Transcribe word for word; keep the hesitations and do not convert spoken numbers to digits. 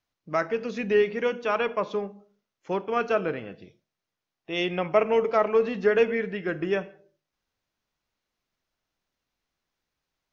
बाकी तुसीं देख ही रहे हो चारे पासों फोटोआं चल रही हैं जी। तो नंबर नोट कर लो जी, जेड़े वीर दी गड्डी है